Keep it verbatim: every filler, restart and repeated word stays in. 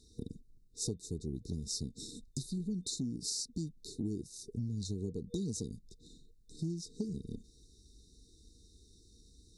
said Frederick Glasser. "If you want to speak with Major Robert Balzac, he is here."